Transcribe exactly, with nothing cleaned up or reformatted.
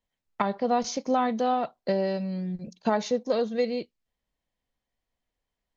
Arkadaşlıklarda, emm, karşılıklı özveri